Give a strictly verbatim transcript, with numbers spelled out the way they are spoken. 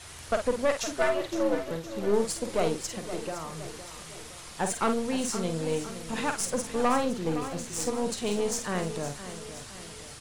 But the retrograde movement towards the gate had begun. As unreasoningly, perhaps as blindly as the simultaneous anger,